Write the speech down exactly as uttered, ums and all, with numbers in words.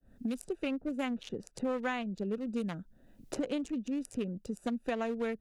Mister Fink was anxious to arrange a little dinner to introduce him to some fellow workers